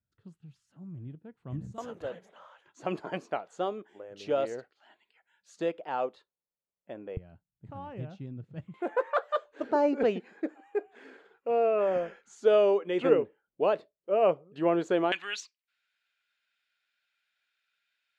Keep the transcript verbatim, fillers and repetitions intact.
Because there's so many to pick from. Sometimes not. Sometimes not. Some landing just gear. Landing gear. Stick out, and they, uh, they kind of hit you in the face. The baby. uh, so, Nathan, True. What? Oh, do you want me to say mine first?